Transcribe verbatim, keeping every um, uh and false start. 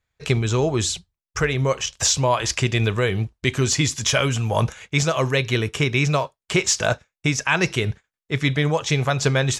Anakin was always pretty much the smartest kid in the room because he's the chosen one. He's not a regular kid. He's not Kitster. He's Anakin. If you'd been watching Phantom Menace